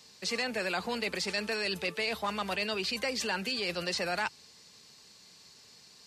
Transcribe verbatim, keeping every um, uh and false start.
Presidente de la Junta y presidente del P P, Juanma Moreno, visita Islantilla, donde se dará